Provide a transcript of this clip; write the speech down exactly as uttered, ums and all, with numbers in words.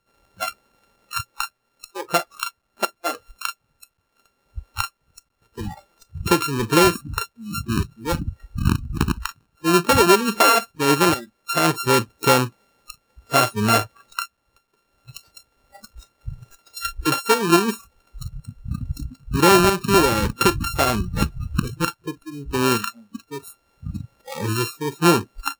Put in the place. Yep. When you put it really fast, there's a chance it can pass enough. It's so loose, you don't want to uh, quick time. It's just put into it. It's just, it's just so smooth.